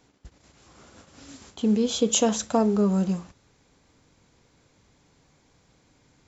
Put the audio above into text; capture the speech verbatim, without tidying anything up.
тебе сейчас как говорил